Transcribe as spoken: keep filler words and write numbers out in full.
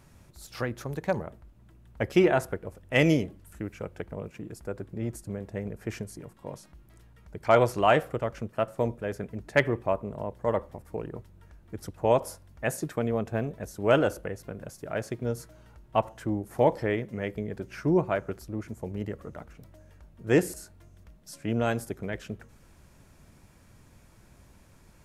straight from the camera. A key aspect of any future technology is that it needs to maintain efficiency, of course. The Kairos Live production platform plays an integral part in our product portfolio. It supports S T twenty-one ten as well as baseband S D I signals up to four K, making it a true hybrid solution for media production. This streamlines the connection to